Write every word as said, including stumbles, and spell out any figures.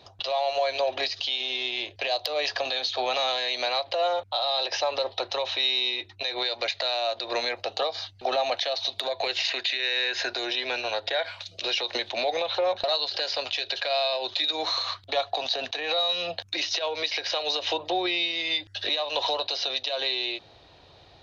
Двама мои много близки приятели, искам да им спомена имената. Александър Петров и неговия баща Добромир Петров. Голяма част от това, което се случи, е, се дължи именно на тях, защото ми помогнаха. Радостен съм, че така отидох, бях концентриран, изцяло мислех само за футбол и явно хората са видяли